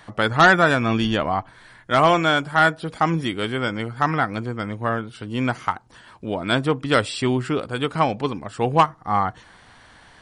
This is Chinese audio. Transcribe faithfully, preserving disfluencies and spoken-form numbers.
摆摊大家能理解吧？然后呢，他就他们几个就在那，他们两个就在那块使劲的喊，我呢就比较羞涩，他就看我不怎么说话啊。